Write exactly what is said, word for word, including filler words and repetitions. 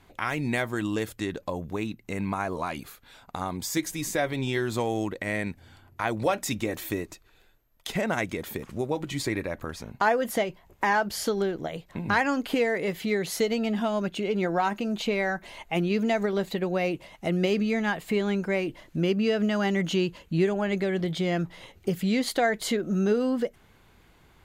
I never lifted a weight in my life. I'm sixty-seven years old and I want to get fit. Can I get fit? Well, what would you say to that person? I would say absolutely. Mm. I don't care if you're sitting in home at you, in your rocking chair and you've never lifted a weight and maybe you're not feeling great. Maybe you have no energy. You don't want to go to the gym. If you start to move